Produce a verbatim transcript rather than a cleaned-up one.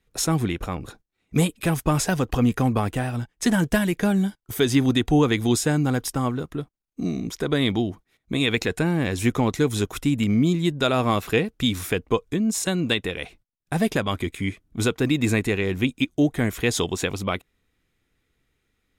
sans vous les prendre. Mais quand vous pensez à votre premier compte bancaire, tu sais, dans le temps à l'école, là, vous faisiez vos dépôts avec vos scènes dans la petite enveloppe. Là. Hum, c'était bien beau. Mais avec le temps, ce vieux compte-là vous a coûté des milliers de dollars en frais, puis vous ne faites pas une scène d'intérêt. Avec la Banque Q, vous obtenez des intérêts élevés et aucun frais sur vos services bancaires.